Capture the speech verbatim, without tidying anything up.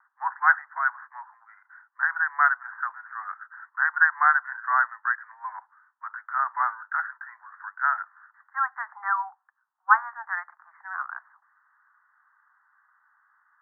Most likely probably was smoking weed. Maybe they might have been selling drugs. Maybe they might have been driving and breaking the law. But the gun violence reduction team was for guns. I feel like there's no... Why isn't there education around this?